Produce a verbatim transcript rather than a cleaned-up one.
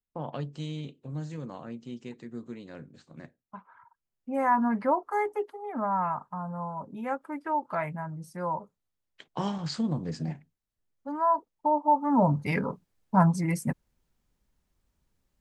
まあ、アイティー、同じような アイティー 系というくくりになるんですかね。あ、いえ、あの、業界的には、あの、医薬業界なんですよ。ああ、そうなんですね。その広報部門っていう感じですね。